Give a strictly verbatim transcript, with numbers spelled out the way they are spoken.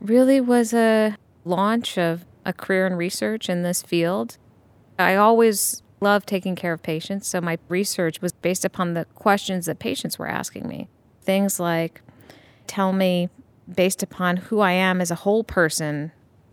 really was a launch of a career in research in this field. I always loved taking care of patients, so my research was based upon the questions that patients were asking me. Things like, tell me, based upon who I am as a whole person,